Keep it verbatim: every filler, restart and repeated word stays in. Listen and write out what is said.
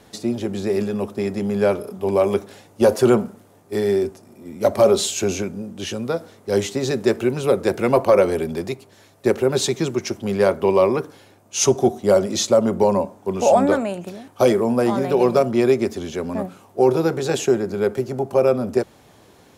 deyince bize elli nokta yedi milyar dolarlık yatırım e, yaparız sözün dışında. Ya işte ise depremimiz var. Depreme para verin dedik. Depreme sekiz buçuk milyar dolarlık sukuk yani İslami bono konusunda. Bu onunla mı ilgili? Hayır onunla ilgili onunla de ilgili. Oradan bir yere getireceğim onu. Hı. Orada da bize söylediler. Peki bu paranın